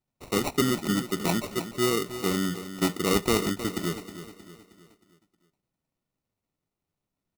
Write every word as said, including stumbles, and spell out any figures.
vollständig in den Versandverkehr von Betreiber integriert.